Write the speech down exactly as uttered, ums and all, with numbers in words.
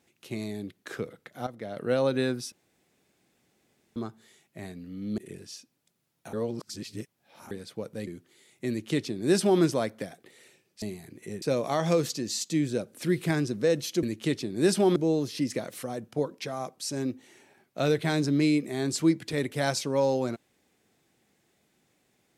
can cook. I've got relatives, and is is what they do in the kitchen. And this woman's like that. And it, so our hostess stews up three kinds of vegetables in the kitchen. And this woman, she's got fried pork chops and other kinds of meat and sweet potato casserole and